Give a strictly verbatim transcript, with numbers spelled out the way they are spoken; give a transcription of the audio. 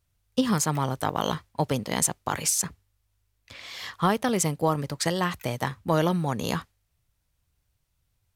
ihan samalla tavalla opintojensa parissa. Haitallisen kuormituksen lähteitä voi olla monia.